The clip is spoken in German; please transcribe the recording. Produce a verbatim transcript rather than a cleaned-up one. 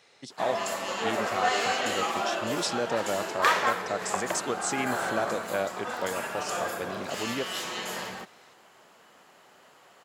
Ich auch jeden Tag über Twitch. Newsletter, werktags sechs Uhr zehn flattert er in euer Postfach, wenn ihr ihn abonniert.